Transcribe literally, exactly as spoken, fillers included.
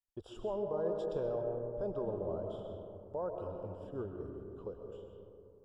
It swung by its tail, pendulum-wise, barking infuriating clicks.